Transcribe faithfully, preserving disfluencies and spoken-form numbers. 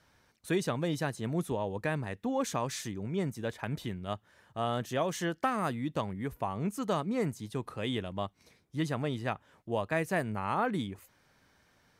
所以想问一下节目组啊，我该买多少使用面积的产品呢？呃，只要是大于等于房子的面积就可以了吗？也想问一下，我该在哪里